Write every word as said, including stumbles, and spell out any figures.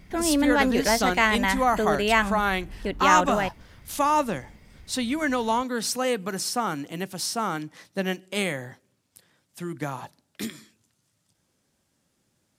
พรุ่งนี้มันวันหยุดราชการนะดูหรือยังหยุดยาวด้วย Father, so you are no longer a slave but a son, and if a son, then an heir through God.